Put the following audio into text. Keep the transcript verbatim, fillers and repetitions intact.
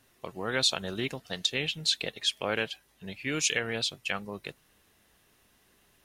But workers on illegal plantations get exploited and huge areas of jungle get